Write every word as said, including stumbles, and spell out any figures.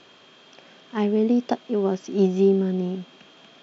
I really thought it was easy money